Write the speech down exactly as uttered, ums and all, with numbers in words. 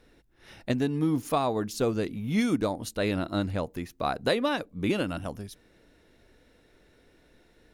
and then move forward so that you don't stay in an unhealthy spot. They might be in an unhealthy spot.